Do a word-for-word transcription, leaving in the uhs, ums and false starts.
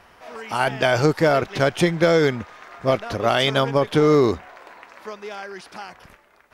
And the hooker touching down for try number two. From the Irish pack.